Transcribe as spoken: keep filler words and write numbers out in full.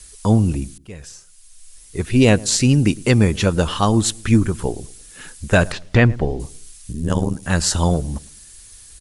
Only guess. If he had seen the image of the house beautiful, that temple known as home,